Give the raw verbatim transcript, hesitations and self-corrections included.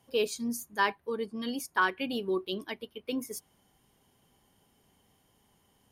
locations that originally started e-voting, a ticketing system